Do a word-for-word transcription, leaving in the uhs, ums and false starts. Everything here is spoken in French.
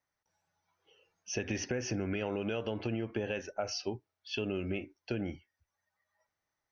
Cette espèce est nommée en l'honneur d'Antonio Pérez Asso, surnommé Tony.